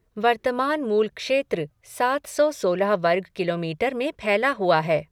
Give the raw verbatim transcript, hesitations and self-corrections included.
वर्तमान मूल क्षेत्र सात सौ सोलह वर्ग किलोमीटर में फैला हुआ है।